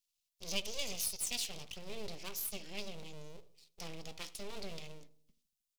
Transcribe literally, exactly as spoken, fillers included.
L'église est située sur la commune de Vancey-Reuil-en-Annie, dans le département de l'Aisne.